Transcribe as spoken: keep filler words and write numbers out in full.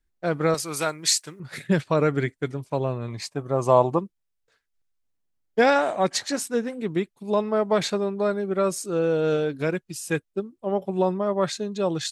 Ya biraz özenmiştim. Para biriktirdim falan hani işte biraz aldım. Ya açıkçası dediğim gibi ilk kullanmaya başladığımda hani biraz e, garip hissettim ama kullanmaya başlayınca alıştım.